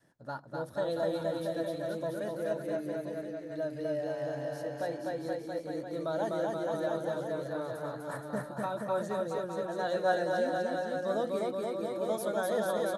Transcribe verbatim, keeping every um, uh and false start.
Mon frère, il a eu une anecdote, en fait, il avait, il avait, euh, c'est pas, il était malade, il avait un arrêt maladie, pendant son arrêt,